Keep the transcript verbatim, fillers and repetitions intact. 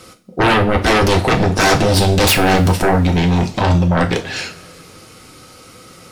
or repair the equipment that is in disarray before getting it on the market.